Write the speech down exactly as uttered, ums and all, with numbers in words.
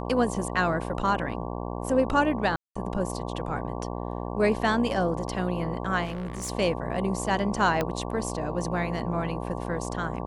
It was his hour for pottering, so he pottered round to the postage department, where he found the old Etonian eyeing with disfavour a new satin tie which Bristow was wearing that morning for the first time.